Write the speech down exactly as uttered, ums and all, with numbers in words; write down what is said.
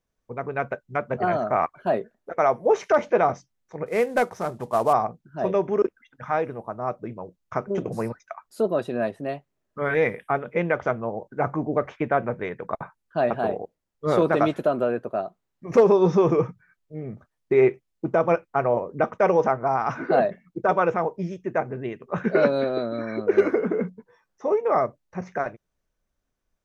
お亡くなった、なったじゃないですか。はい、だからもしかしたら、その円楽さんとかは、その部類の人に入るのかなと今か、ちょっと思いました。うん、そうかもしれないですね。ね、あの円楽さんの落語が聞けたんだぜとか、はいはい、笑点見てたんだぜとか。そうそうそうそう。うん、で、歌丸、あの楽太郎さんが、はい、歌丸さんをいじってたんだぜとか。そういうのは確かに